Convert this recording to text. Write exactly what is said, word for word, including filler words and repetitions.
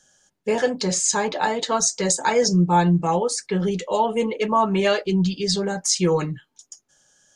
Während des Zeitalters des Eisenbahnbaus geriet Orvin immer mehr in die Isolation.